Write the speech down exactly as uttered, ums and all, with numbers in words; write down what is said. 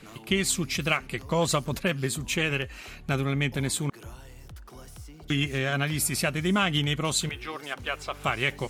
Che succederà? Che cosa potrebbe succedere? Naturalmente nessuno. Eh, analisti siate dei maghi nei prossimi giorni a Piazza Affari. Ecco,